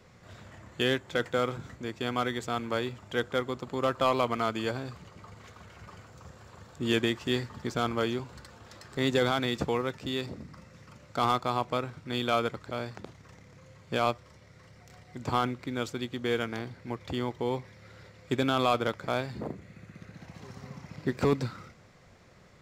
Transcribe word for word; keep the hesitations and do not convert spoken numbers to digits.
ये ट्रैक्टर देखिए हमारे किसान भाई, ट्रैक्टर को तो पूरा टाला बना दिया है। ये देखिए किसान भाइयों, कहीं जगह नहीं छोड़ रखी है, कहाँ कहाँ पर नहीं लाद रखा है। ये आप धान की नर्सरी की बेरन है, मुट्ठियों को इतना लाद रखा है कि खुद